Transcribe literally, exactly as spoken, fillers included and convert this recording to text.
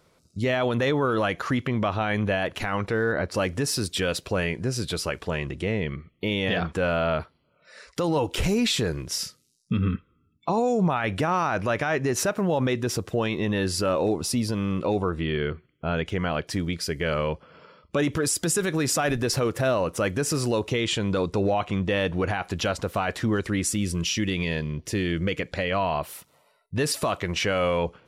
Yeah, when they were like creeping behind that counter, it's like this is just playing. This is just like playing the game, and yeah. uh, the locations. Mm-hmm. Oh my God! Like I, Sepinwall made this a point in his uh, season overview uh, that came out like two weeks ago. But he specifically cited this hotel. It's like this is a location that The Walking Dead would have to justify two or three seasons shooting in to make it pay off. This fucking show